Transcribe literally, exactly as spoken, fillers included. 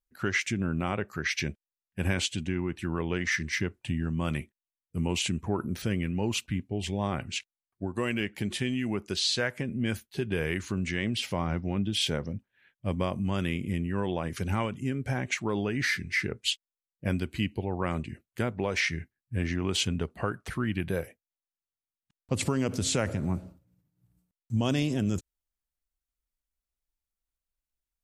Christian or not a Christian. It has to do with your relationship to your money, the most important thing in most people's lives. We're going to continue with the second myth today from James five, one to seven, about money in your life and how it impacts relationships and the people around you. God bless you as you listen to part three today. Let's bring up the second one. Money and the